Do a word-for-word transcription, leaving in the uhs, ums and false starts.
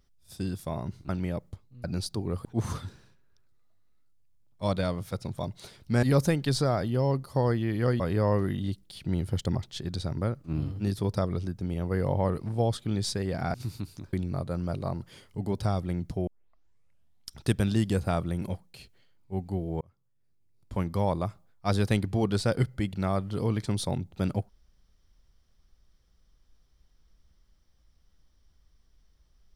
Fy fan, sign me up. Mm. Den stora skit. Uh. Ja, det är väl fett som fan. Men jag tänker så här, jag har ju jag, jag gick min första match i december. Mm. Ni två tävlat lite mer än vad jag har. Vad skulle ni säga är skillnaden mellan att gå tävling på typ en ligatävling och att gå på en gala? Alltså jag tänker både så här uppbyggnad och liksom sånt, men också